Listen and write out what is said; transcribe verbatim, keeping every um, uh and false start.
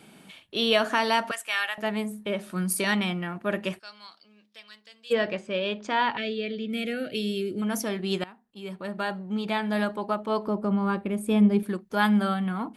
Y ojalá pues que ahora también eh, funcione, ¿no? Porque es como, mm, tengo entendido que se echa ahí el dinero y uno se olvida y después va mirándolo poco a poco cómo va creciendo y fluctuando, ¿no?